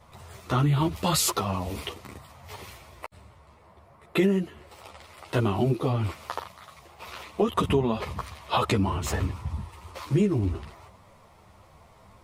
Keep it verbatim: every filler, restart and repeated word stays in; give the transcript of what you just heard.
Tää on ihan paskaa oltu. Kenen tämä onkaan? Voitko tulla hakemaan sen minun